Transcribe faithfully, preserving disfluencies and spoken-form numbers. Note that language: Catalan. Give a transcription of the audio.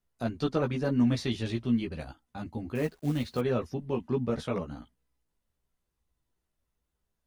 En tota la vida només he llegit un llibre, en concret una història del Futbol Club Barcelona.